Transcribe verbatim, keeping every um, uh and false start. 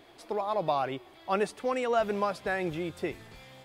throttle body on this twenty eleven Mustang G T.